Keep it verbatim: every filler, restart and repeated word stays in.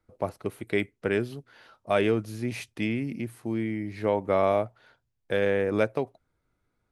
parte que eu fiquei preso. Aí eu desisti e fui jogar é, Lethal